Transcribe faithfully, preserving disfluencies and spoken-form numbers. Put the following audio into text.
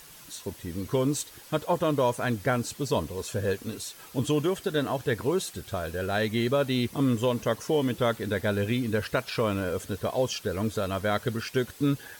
disruptiven Kunst hat Otterndorf ein ganz besonderes Verhältnis. Und so dürfte denn auch der größte Teil der Leihgeber die am Sonntagvormittag in der Galerie in der Stadtscheune eröffnete Ausstellung seiner Werke bestückten,